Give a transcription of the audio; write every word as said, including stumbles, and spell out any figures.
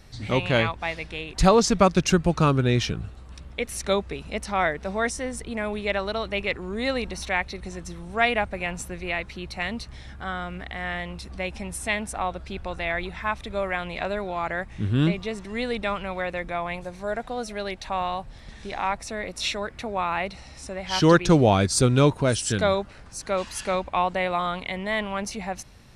hanging okay. out by the gate. Tell us about the triple combination. It's scopy. It's hard. The horses, you know, we get a little, they get really distracted because it's right up against the V I P tent, um, and they can sense all the people there. You have to go around the other water. Mm-hmm. They just really don't know where they're going. The vertical is really tall. The oxer, it's short to wide, so they have short to, be to wide, so no question. Scope, scope, scope all day long, and then once you have